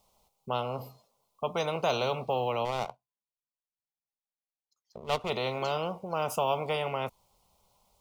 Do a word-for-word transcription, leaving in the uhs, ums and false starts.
มั้งเขาเป็นตั้งแต่เริ่มโปรแล้วอะเราผิดเองมั้งมาซ้อมก็ยังมา